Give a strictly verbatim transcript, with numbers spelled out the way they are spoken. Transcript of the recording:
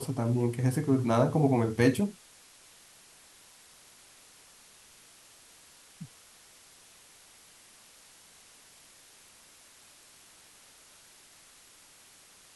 también, que es ese que nada como con el pecho.